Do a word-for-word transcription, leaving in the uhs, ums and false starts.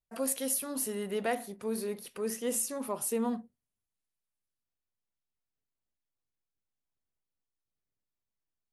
pose question, c'est des débats qui posent, qui posent question, forcément.